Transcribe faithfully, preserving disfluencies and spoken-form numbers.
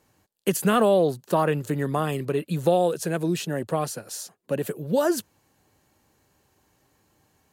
it's not all thought in, in your mind, but it evolved. It's an evolutionary process. But if it was